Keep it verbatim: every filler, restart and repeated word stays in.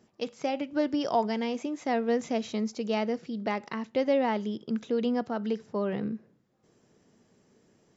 It said it will be organizing several sessions to gather feedback after the rally, including a public forum.